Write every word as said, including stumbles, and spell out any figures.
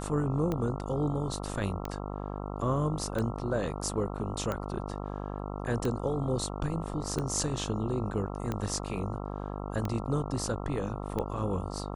for a moment almost faint. Arms and legs were contracted, and an almost painful sensation lingered in the skin and did not disappear for hours.